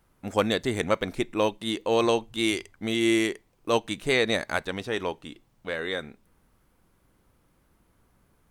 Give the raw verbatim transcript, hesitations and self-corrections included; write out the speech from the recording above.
บางคนเนี่ยที่เห็นว่าเป็นคิดโลกิโอโลกิมีโลกิเคเนี่ยอาจจะไม่ใช่โลกิ variant